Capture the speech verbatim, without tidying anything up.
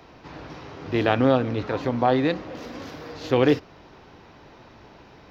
de la nueva administración Biden sobre